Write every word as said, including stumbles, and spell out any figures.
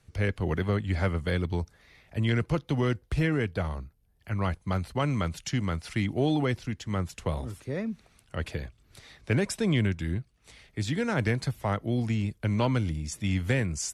paper, whatever you have available, and you're going to put the word period down and write month one, month two, month three, all the way through to month twelve. Okay. Okay. The next thing you're going to do is you're going to identify all the anomalies, the events